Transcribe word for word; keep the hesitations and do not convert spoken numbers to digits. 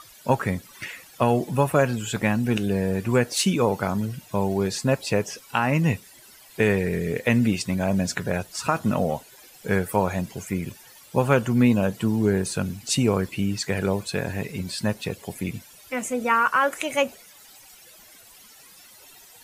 Okay. Og hvorfor er det, du så gerne vil, øh, du er ti år gammel, og øh, Snapchats egne øh, anvisninger er, at man skal være tretten år øh, for at have en profil. Hvorfor er det, du mener, at du øh, som ti-årig pige skal have lov til at have en Snapchat-profil? Altså, jeg har aldrig rigtig